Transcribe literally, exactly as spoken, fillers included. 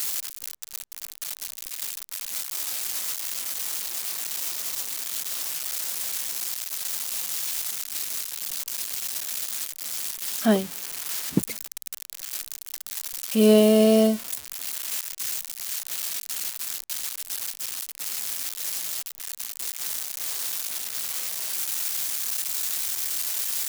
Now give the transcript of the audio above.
はい。へえ。